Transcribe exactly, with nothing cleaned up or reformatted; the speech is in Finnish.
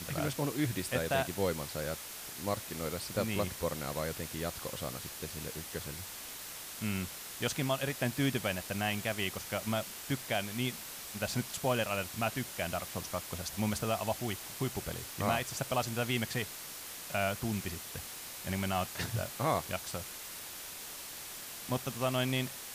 Ehkä myös voinut yhdistää että, jotenkin voimansa ja markkinoida sitä niin. Bloodbornea vaan jotenkin jatko-osana sitten sille ykköselle. Mm. Joskin mä oon erittäin tyytyväinen, että näin kävi, koska mä tykkään, niin, tässä nyt spoiler alert, että mä tykkään Dark Souls kaksi. Mun mielestä tämä on aivan huippu, huippupeli. No. Mä itse asiassa pelasin tätä viimeksi ää, tunti sitten, ja niin me nauttiin tätä jaksoa. Mutta tota noin, niin,